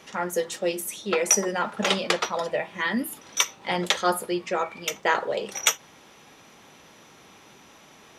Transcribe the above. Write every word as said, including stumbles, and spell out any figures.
charms of choice here, so they're not putting it in the palm of their hands and possibly dropping it that way.